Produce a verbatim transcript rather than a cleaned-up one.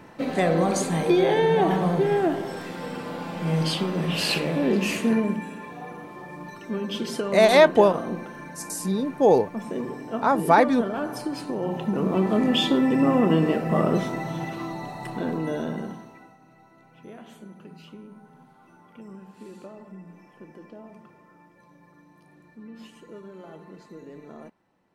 There was like yeah, that. Yeah. Yeah, she was sure. Sure. When she saw é, é, pô. Sim, pô. I think, I a vibe do... That's his walking along on a Sunday morning it was. And uh, she asked them, could she give him a few bob for the dog? And this other lad was with him, like.